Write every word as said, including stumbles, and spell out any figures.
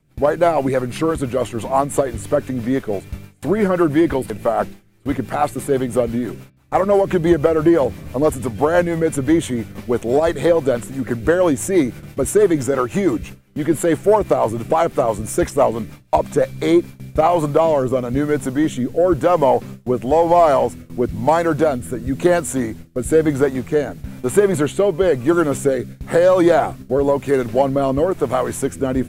Right now, we have insurance adjusters on-site inspecting vehicles, three hundred vehicles, in fact, so we can pass the savings on to you. I don't know what could be a better deal unless it's a brand new Mitsubishi with light hail dents that you can barely see, but savings that are huge. You can save four thousand dollars, five thousand dollars, six thousand dollars, up to eight thousand dollars on a new Mitsubishi or demo with low miles with minor dents that you can't see, but savings that you can. The savings are so big, you're gonna say, hell yeah. We're located one mile north of Highway six ninety-five.